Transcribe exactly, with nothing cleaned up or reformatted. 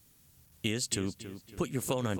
is to put your phone on